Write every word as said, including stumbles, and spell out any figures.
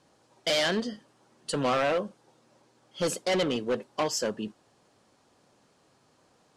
And, tomorrow, his enemy would also be